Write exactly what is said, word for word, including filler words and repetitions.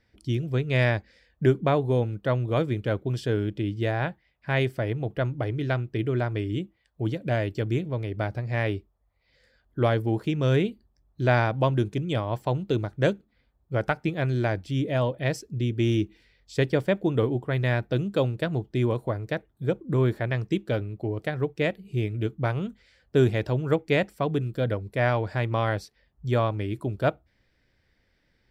chiến với Nga, được bao gồm trong gói viện trợ quân sự trị giá hai phẩy một trăm bảy mươi lăm tỷ đô la Mỹ, ngũ giác đài cho biết vào ngày ba tháng hai. Loại vũ khí mới là bom đường kính nhỏ phóng từ mặt đất, gọi tắt tiếng Anh là G L S D B, sẽ cho phép quân đội Ukraine tấn công các mục tiêu ở khoảng cách gấp đôi khả năng tiếp cận của các rocket hiện được bắn từ hệ thống rocket pháo binh cơ động cao HIMARS do Mỹ cung cấp.